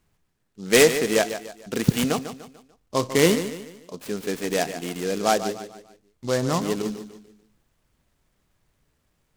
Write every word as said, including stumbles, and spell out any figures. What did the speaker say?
B sería ricino. Ok. Opción C sería lirio del valle. Bueno. Y el,